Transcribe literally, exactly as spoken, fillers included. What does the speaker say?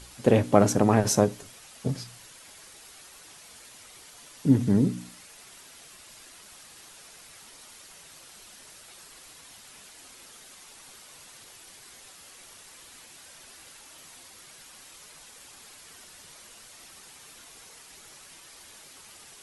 Tres para ser más exactos. Ujú.